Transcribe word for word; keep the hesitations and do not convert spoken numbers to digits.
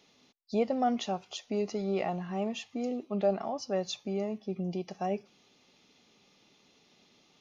Jede Mannschaft spielte je ein Heimspiel und ein Auswärtsspiel gegen die drei